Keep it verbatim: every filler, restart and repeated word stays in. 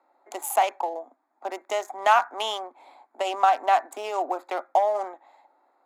the cycle, but it does not mean they might not deal with their own